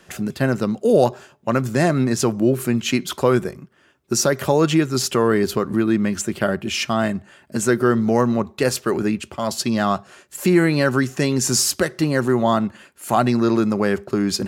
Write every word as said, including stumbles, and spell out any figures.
from the ten of them, or one of them is a wolf in sheep's clothing. The psychology of the story is what really makes the characters shine as they grow more and more desperate with each passing hour, fearing everything, suspecting everyone, finding little in the way of clues, and